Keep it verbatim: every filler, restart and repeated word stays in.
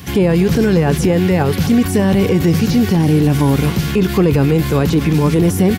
che aiutano le aziende a ottimizzare ed efficientare il lavoro. Il collegamento a J P Morgan S M